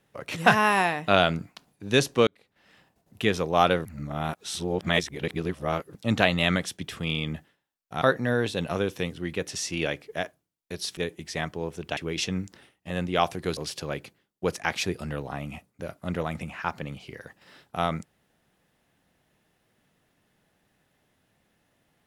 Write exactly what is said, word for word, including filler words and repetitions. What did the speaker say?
book. Yeah. um, this book gives a lot of uh, and dynamics between uh, partners and other things where you get to see like it's the example of the situation, and then the author goes to like what's actually underlying the underlying thing happening here. Um,